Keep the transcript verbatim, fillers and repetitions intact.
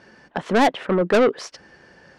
A threat from a ghost.